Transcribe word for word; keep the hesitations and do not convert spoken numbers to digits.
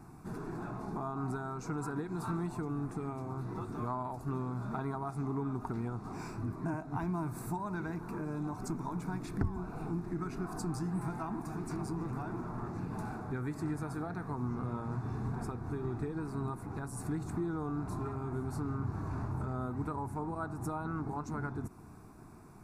War ein sehr schönes Erlebnis für mich und äh, ja, auch eine einigermaßen gelungene Premiere. Äh, einmal vorneweg äh, noch zu Braunschweig-Spiel und Überschrift zum Siegen verdammt. Willst du das unterschreiben? Ja, wichtig ist, dass wir weiterkommen. Äh, das hat Priorität, das ist unser erstes Pflichtspiel und äh, wir müssen äh, gut darauf vorbereitet sein. Braunschweig hat jetzt